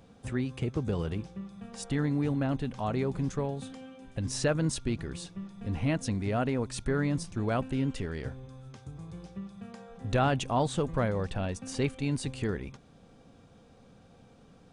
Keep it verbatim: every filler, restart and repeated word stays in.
three capability, steering wheel mounted audio controls, and seven speakers, enhancing the audio experience throughout the interior. Dodge also prioritized safety and security